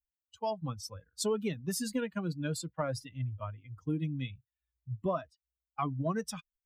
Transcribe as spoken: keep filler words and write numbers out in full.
twelve months later. So again, this is going to come as no surprise to anybody, including me. But I wanted to